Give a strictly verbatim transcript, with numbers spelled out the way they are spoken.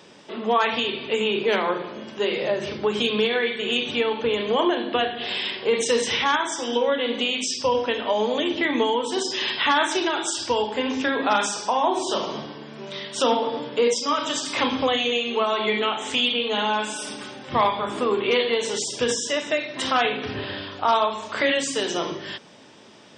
why he he you know the uh, well, he married the Ethiopian woman, but it says, has the Lord indeed spoken only through Moses? Has he not spoken through us also? So it's not just complaining, well, you're not feeding us proper food. It is a specific type of criticism.